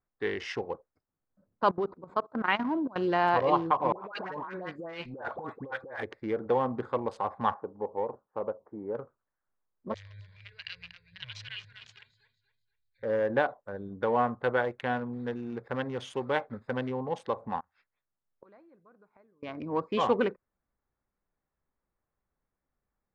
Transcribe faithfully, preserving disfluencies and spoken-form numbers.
الشغل. طب واتبسطت معاهم والّا صراحة آه، التجربة كانت كنت عاملة إزاي؟ لأ كنت مرتاح كتير، دوامي بيخلّص على اثناشر الضهر فبكير. ما شاء الله حلو أوي، أوي، من عشرة ل12:00. آآ لأ، الدوام تبعي كان من الثمانية الصبح من ثمانية ونص ل12:00. قليل برضه حلو، يعني هو في آه. شغل